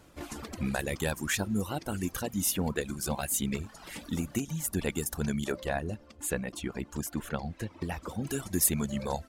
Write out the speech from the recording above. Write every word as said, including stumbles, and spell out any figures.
Malaga vous charmera par les traditions andalouses enracinées, les délices de la gastronomie locale, sa nature époustouflante, la grandeur de ses monuments